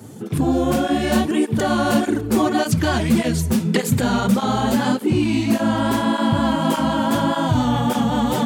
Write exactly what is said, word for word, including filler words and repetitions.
Voy a gritar por las calles esta maravilla.